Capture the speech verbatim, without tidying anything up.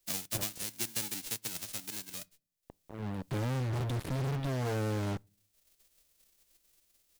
او طبعا سعيد جدا بالشات اللي حصل بينا دلوقتي. تمام. برضه في برضه